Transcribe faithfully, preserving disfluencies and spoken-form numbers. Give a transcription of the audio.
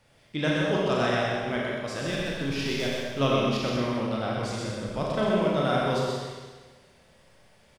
Illetve ott találjátok meg az elérhetőséget, Lali Instagram oldalához, illetve Patreon oldalához.